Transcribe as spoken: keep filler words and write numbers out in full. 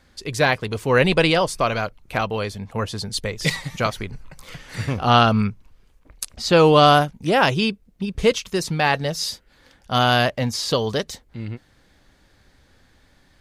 Exactly, before anybody else thought about cowboys and horses in space. Joss Whedon. um, so, uh, yeah, he, he pitched this madness uh, and sold it. Mm-hmm.